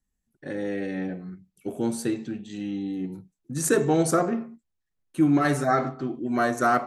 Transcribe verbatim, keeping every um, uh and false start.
é, o conceito de, de ser bom, sabe? Que o mais apto, o mais apto